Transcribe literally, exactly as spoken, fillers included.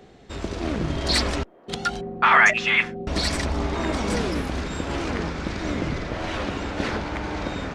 All right, Chief.